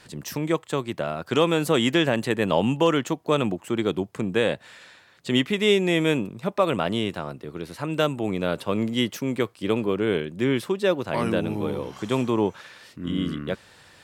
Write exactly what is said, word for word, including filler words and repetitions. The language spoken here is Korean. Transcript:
지금 충격적이다. 그러면서 이들 단체에 대한 엄벌을 촉구하는 목소리가 높은데 지금 이 피디님은 협박을 많이 당한대요. 그래서 삼단봉이나 전기 충격기 이런 거를 늘 소지하고 다닌다는 아이고. 거예요. 그 정도로 음. 이 약